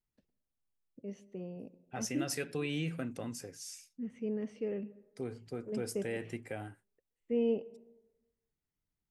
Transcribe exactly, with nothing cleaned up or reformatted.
Este, Así así, nació tu hijo, entonces, así nació el, tu, tu, la tu estética. estética. Sí,